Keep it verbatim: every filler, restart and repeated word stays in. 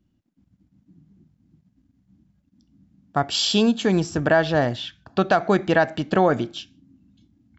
вообще ничего не соображаешь, кто такой пират петрович?